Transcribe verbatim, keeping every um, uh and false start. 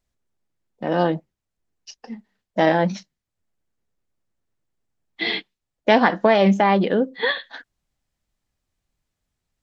Trời ơi, trời ơi, kế hoạch của em xa dữ.